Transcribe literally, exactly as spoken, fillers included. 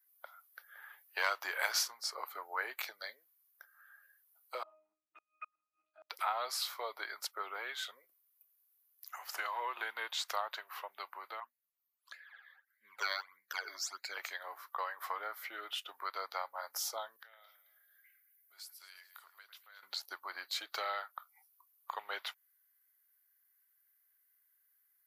yeah, the essence of awakening, uh, and ask for the inspiration of the whole lineage starting from the Buddha. Then there is the taking of going for refuge to Buddha, Dhamma and Sangha, with the commitment, the bodhicitta commitment,